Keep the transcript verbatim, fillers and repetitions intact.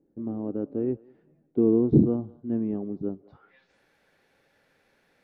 مهارت‌های درست را نمی‌آموزند.